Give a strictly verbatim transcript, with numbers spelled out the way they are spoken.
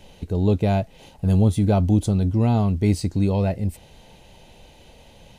take a look at. And then once you've got boots on the ground, basically all that info